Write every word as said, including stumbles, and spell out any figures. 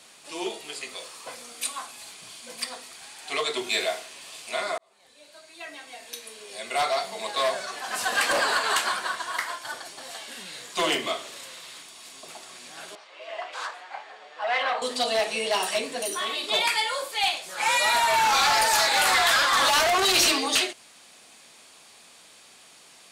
Tú, mis hijos. Tú lo que tú quieras. Nada. En braga, como todo. Tú misma. A ver los gustos de aquí de la gente, del público. ¡Marinera de luces! Claro, y sin música.